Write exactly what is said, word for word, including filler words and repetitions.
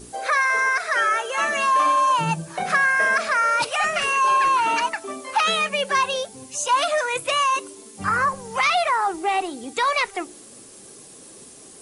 Ha ha, you're it! Ha ha, you're it! Hey, everybody! Shay, who is it? All right already. You don't have to...